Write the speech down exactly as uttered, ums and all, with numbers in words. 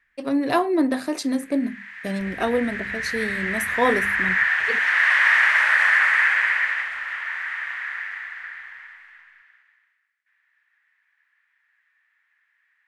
يبقى من الاول ما ندخلش الناس بينا، يعني من الاول ما ندخلش الناس خالص، ما ندخلش.